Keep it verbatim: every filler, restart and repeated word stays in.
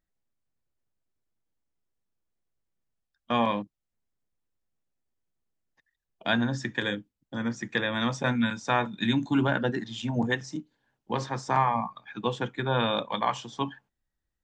اه، انا نفس الكلام. انا نفس الكلام. انا مثلا الساعه اليوم كله بقى بادئ رجيم وهيلسي، واصحى الساعه حداشر كده ولا عشرة الصبح،